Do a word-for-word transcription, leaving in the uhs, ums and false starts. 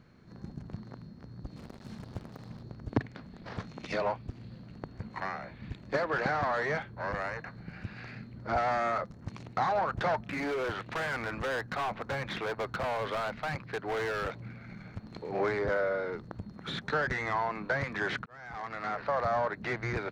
Hello. Hi. Everett, how are you? All right. Uh, I want to talk to you as a friend and very confidentially because I think that we're we uh, skirting on dangerous ground, and I thought I ought to give you the